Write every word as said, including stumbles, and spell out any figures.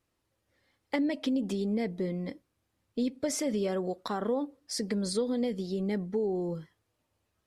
Am wakken i d-yenna Ben, yiwwas ad yarew uqerru seg imeẓẓuɣen ad yenna Buh.